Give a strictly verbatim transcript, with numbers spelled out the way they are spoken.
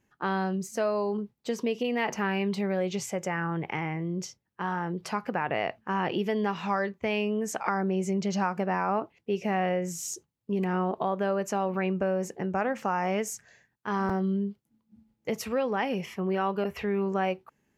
Um, so just making that time to really just sit down and um, talk about it. Uh, even the hard things are amazing to talk about because, you know, although it's all rainbows and butterflies, um, it's real life and we all go through like